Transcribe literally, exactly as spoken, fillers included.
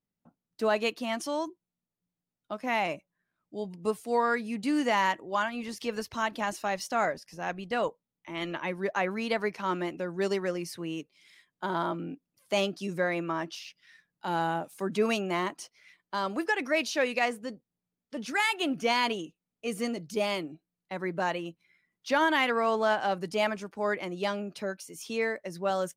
Do I get canceled? Okay. Well, before you do that, why don't you just give this podcast five stars? Because that'd be dope. And I re- I read every comment. They're really, really sweet. Um, thank you very much uh, for doing that. Um, we've got a great show, you guys. The the Dragon Daddy is in the den, everybody. John Iadarola of The Damage Report and the Young Turks is here, as well as